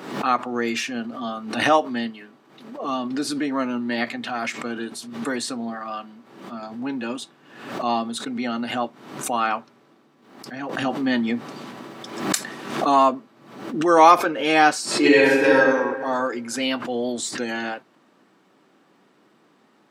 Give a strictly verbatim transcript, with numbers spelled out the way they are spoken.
operation on the help menu. Um, this is being run on Macintosh, but it's very similar on uh, Windows. Um, it's going to be on the help file, help, help menu. Um, we're often asked if there are examples that